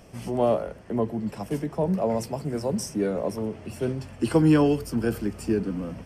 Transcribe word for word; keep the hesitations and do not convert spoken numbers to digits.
wo man immer guten Kaffee bekommt. Aber was machen wir sonst hier? Also ich finde... Ich komme hier hoch zum Reflektieren immer.